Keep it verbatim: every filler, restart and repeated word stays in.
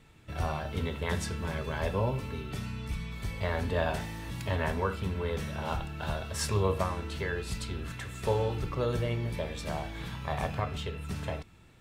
uh, in advance of my arrival, the, and uh, and I'm working with uh, a, a slew of volunteers to to fold the clothing. There's uh, I, I probably should have tried